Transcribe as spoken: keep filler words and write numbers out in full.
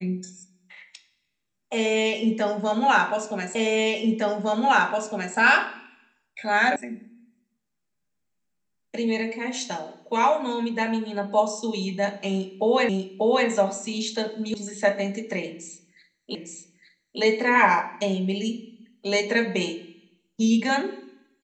É, então, vamos lá, posso começar? É, então, vamos lá, posso começar? Claro. Sim. Primeira questão. Qual o nome da menina possuída em O Exorcista mil novecentos e setenta e três? Letra A, Emily. Letra B, Regan.